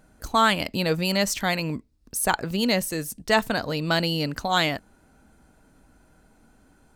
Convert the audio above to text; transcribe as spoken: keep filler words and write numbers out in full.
client, you know, Venus trining, Venus is definitely money and client.